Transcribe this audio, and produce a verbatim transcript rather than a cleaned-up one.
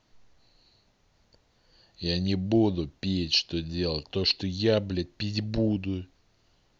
я не буду петь что делать то что я блядь пить буду